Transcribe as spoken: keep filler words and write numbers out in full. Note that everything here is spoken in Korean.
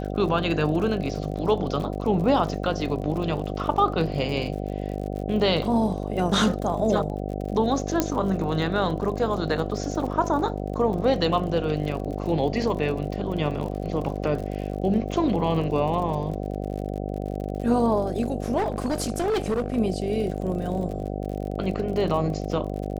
그리고 만약에 내가 모르는 게 있어서 물어보잖아? 그럼 왜 아직까지 이걸 모르냐고 또 타박을 해. 근데 어, 야, 진짜. 진짜 어. 너무 스트레스 받는 게 뭐냐면 그렇게 해가지고 내가 또 스스로 하잖아? 그럼 왜 내 맘대로 했냐고, 그건 어디서 배운 태도냐면서 막 날 엄청 뭐라 하는 거야. 야, 이거 그럼 그거 직장 내 괴롭힘이지. 그러면 아니 근데 나는 진짜